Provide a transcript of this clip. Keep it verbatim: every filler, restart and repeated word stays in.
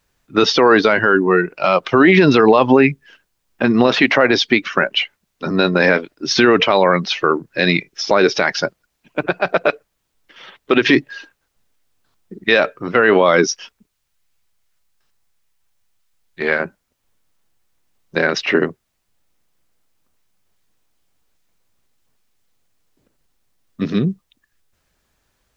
the stories I heard were uh, Parisians are lovely unless you try to speak French, and then they have zero tolerance for any slightest accent. But if you, yeah, very wise. Yeah, yeah, that's true. Hmm.